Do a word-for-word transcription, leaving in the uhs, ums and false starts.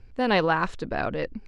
Then I laughed about it.